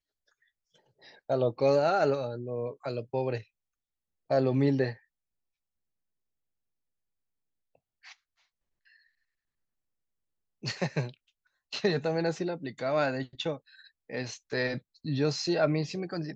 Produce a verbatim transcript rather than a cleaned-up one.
A lo coda, a lo, a lo, a lo pobre, a lo humilde. Yo también así lo aplicaba. De hecho, este, yo sí, a mí sí me consi-